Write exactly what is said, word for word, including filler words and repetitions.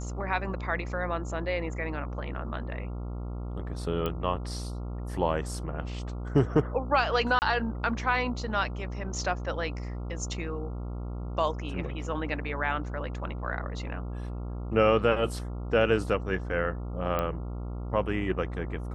we're having the party for him on Sunday, and he's getting on a plane on Monday. Okay, so not fly smashed. Right, like not. I'm I'm trying to not give him stuff that like is too bulky if he's only going to be around for like twenty-four hours, you know. No, that's that is definitely fair. Um, probably like a gift